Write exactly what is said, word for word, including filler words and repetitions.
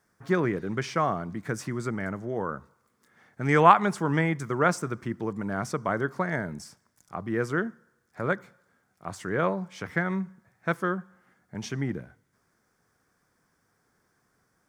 Gilead and Bashan, because he was a man of war. And the allotments were made to the rest of the people of Manasseh by their clans: Abiezer, Helek, Asriel, Shechem, Hefer, and Shemida.